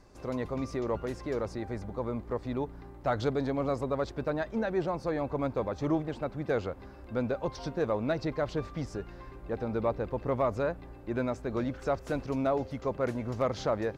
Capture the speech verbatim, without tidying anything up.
W stronie Komisji Europejskiej oraz jej facebookowym profilu także będzie można zadawać pytania i na bieżąco ją komentować. Również na Twitterze będę odczytywał najciekawsze wpisy. Ja tę debatę poprowadzę jedenastego lipca w Centrum Nauki Kopernik w Warszawie.